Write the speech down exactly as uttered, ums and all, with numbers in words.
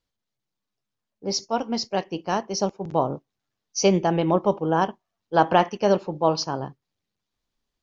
L'esport més practicat és el futbol, sent també molt popular la pràctica del futbol sala.